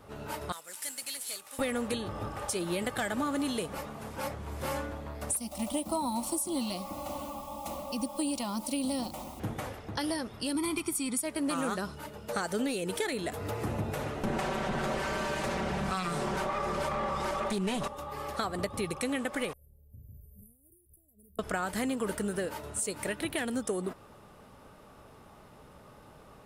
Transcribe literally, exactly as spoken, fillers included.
അവൾക്ക് എന്തെങ്കിലും ഹെൽപ്പ് വേണമെങ്കിൽ ചെയ്യേണ്ട കടമ അവനില്ലേ? സെക്രട്ടറി ഒക്കെ ഓഫീസിലല്ലേ? ഇതിപ്പോ ഈ രാത്രിയില് അല്ല, യമനാന്റിക്ക് സീരിയസ് ആയിട്ട് എന്തെങ്കിലും ഉണ്ടോ? അതൊന്നും എനിക്കറിയില്ല. പിന്നെ അവന്റെ തിടുക്കം കണ്ടപ്പോഴേ പ്രാധാന്യം കൊടുക്കുന്നത് സെക്രട്ടറിക്കാണെന്ന് തോന്നും.